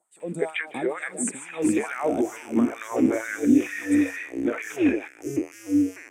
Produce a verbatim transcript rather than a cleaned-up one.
Unter Allianz.